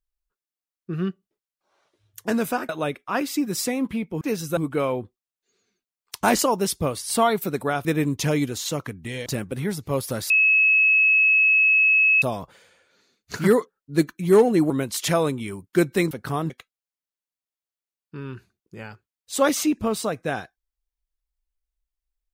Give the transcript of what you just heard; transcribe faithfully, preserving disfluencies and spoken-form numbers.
Mm-hmm. And the fact that, like, I see the same people who go, I saw this post. Sorry for the graph. They didn't tell you to suck a dick. But here's the post I saw. You're the your only woman's telling you good thing for conduct. Mm, yeah. So I see posts like that.